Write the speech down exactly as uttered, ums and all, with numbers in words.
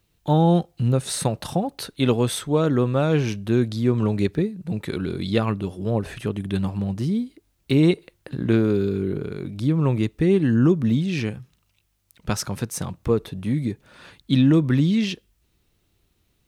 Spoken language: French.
En neuf cent trente, il reçoit l'hommage de Guillaume Longuepée, donc le Jarl de Rouen, le futur duc de Normandie, et le Guillaume Longuepée l'oblige, parce qu'en fait c'est un pote d'Hugues, il l'oblige